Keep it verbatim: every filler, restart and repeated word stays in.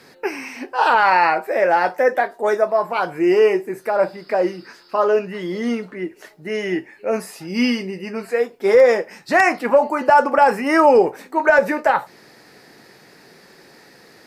Ah, sei lá, tanta coisa pra fazer, esses caras ficam aí falando de I N P E, de Ancine, de não sei o quê. Gente, vamos cuidar do Brasil, que o Brasil tá...